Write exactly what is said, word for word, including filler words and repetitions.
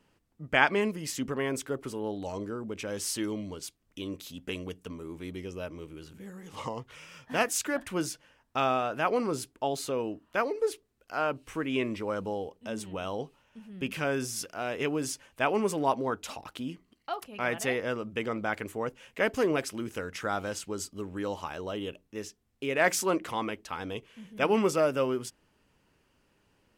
Batman v Superman script was a little longer, which I assume was in keeping with the movie because that movie was very long. That script was, uh, that one was also, that one was uh, pretty enjoyable mm-hmm. as well mm-hmm. because uh, it was, that one was a lot more talky. Okay, got I'd it. say uh, big on back and forth. Guy playing Lex Luthor, Travis, was the real highlight. He had, this, he had excellent comic timing. Mm-hmm. That one was, uh, though, it was